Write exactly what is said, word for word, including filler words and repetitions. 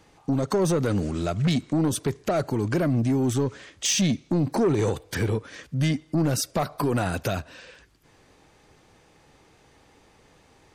Una cosa da nulla. B. Uno spettacolo grandioso. C. Un coleottero. D. Una spacconata.